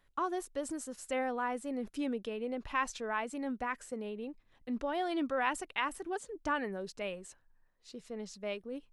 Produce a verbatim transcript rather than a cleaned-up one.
All this business of sterilizing and fumigating and pasteurizing and vaccinating and boiling in boracic acid wasn't done in those days, she finished vaguely.